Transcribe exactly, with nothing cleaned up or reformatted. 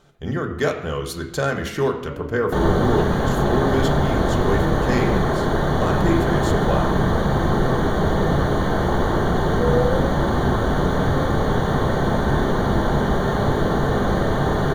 And your gut knows that time is short to prepare for a world that's four missed meals away from Cane's on Patriot Supply.